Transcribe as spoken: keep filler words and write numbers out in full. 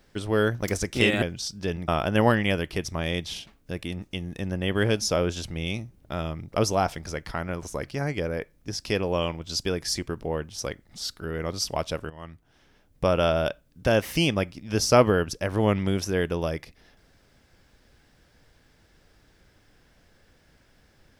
were. Like as a kid, yeah. I just didn't, uh, and there weren't any other kids my age like in, in, in the neighborhood, so I was just me. Um, I was laughing because I kind of was like, yeah, I get it. This kid alone would just be like super bored, just like screw it, I'll just watch everyone. But uh, the theme, like the suburbs, everyone moves there to like